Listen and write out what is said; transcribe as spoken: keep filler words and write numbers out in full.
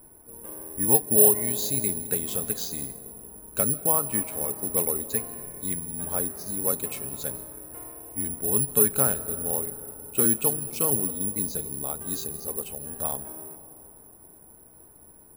如果過於思念地上的事，僅關注財富嘅累積，而唔係智慧嘅傳承，原本對家人嘅愛，最終將會演變成難以承受嘅重擔。